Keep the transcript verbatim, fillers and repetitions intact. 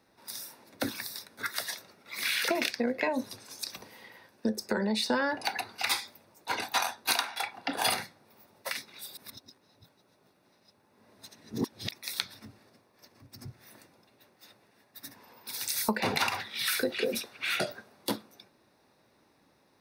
Okay, there we go. Let's burnish that. Okay, good, good.